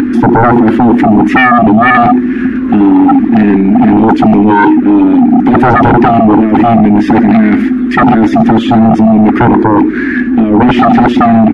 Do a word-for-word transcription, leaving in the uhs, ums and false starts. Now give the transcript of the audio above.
photography from the team and the money, um, and, and ultimately uh, that doesn't get done without him in the second half. Two passing touchdowns and then the critical uh, rushing touchdown